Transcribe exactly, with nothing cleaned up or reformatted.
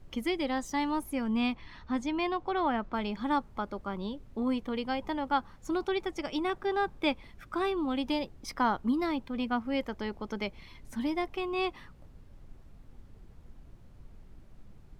気づいていらっしゃいますよね。初めの頃はやっぱり原っぱとかに多い鳥がいたのが、その鳥たちがいなくなって深い森でしか見ない鳥が増えたということで、それだけね